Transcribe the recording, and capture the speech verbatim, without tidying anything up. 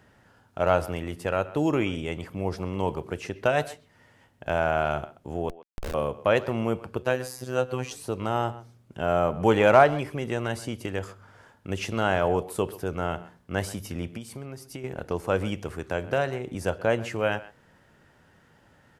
разной литературы, и о них можно много прочитать. Вот. Поэтому мы попытались сосредоточиться на более ранних медианосителях, начиная от, собственно, носителей письменности, от алфавитов и так далее, и заканчивая